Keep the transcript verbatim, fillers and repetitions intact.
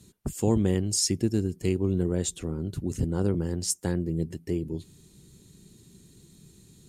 Four men seated at a table in a restaurant with another man standing at the table.